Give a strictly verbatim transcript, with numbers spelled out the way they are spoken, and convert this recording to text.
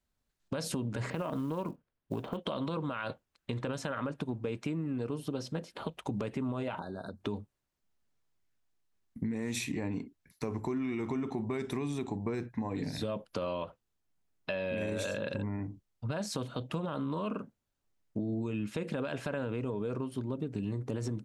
بس وتدخله على النار وتحطه على النار مع، انت مثلا عملت كوبايتين رز بسمتي، تحط كوبايتين ميه على قدهم. ماشي يعني. طب كل كل كوباية رز كوباية مية يعني. بالظبط اه. ماشي آه، تمام. بس وتحطهم على النار. والفكره بقى الفرق ما بينه وبين الرز الابيض، اللي انت لازم